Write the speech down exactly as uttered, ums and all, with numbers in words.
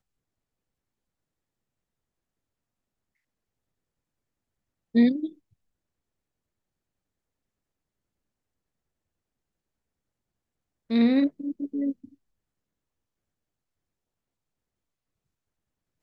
Hmm. Hmm.